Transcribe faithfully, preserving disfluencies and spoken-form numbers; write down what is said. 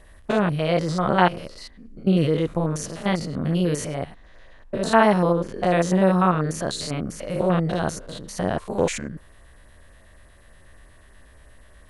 Jorge did not like it. Neither did poor Mister Fenton when he was here. But I hold that there is no harm in such things if one does but observe caution.